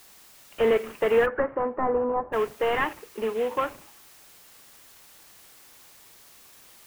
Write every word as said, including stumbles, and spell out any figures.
El exterior presenta líneas austeras, dibujos